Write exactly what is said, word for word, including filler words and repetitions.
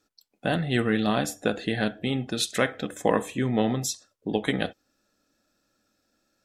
Then he realized that he had been distracted for a few moments looking at